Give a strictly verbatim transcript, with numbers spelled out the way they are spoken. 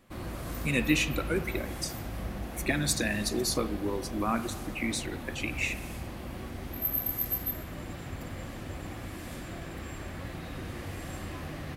In addition to opiates, Afghanistan is also the world's largest producer of hashish.